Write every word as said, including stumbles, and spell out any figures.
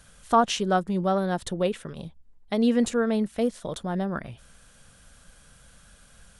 thought she loved me well enough to wait for me, and even to remain faithful to my memory.